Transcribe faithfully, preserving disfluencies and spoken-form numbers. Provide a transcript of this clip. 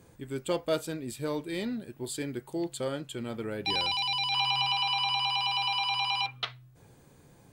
If the top button is held in, it will send a call tone to another radio.